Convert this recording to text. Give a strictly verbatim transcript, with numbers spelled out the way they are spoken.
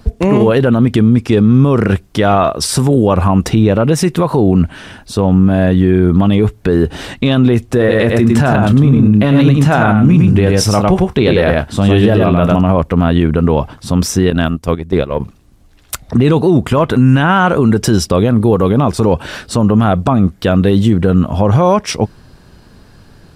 Mm. Då i denna mycket, mycket mörka, svårhanterade situation som eh, ju man är uppe i. Enligt eh, ett, ett intern myn- en intern myndighetsrapport är det som gör gällande att man har hört de här ljuden då som C N N tagit del av. Det är dock oklart när under tisdagen, gårdagen alltså då, som de här bankande ljuden har hörts och